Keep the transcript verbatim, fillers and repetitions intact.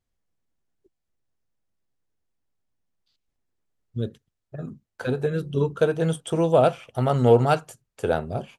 Evet. Hem Karadeniz, Doğu Karadeniz turu var ama normal t- tren var.